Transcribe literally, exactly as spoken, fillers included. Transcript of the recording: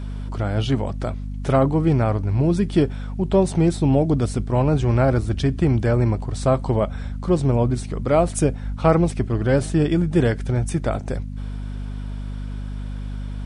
kraja života. Tragovi narodne muzike u tom smislu mogu da se pronađu u najrazličitijim delima Korsakova kroz melodijske obrazce, harmonske progresije ili direktne citate.